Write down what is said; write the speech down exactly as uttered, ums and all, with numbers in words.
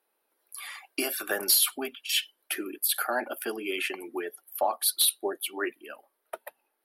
If then switched to its current affiliation with Fox Sports Radio.